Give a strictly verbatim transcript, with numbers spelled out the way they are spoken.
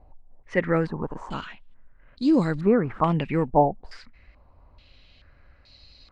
said Rosa with a sigh. "You are very fond of your bulbs."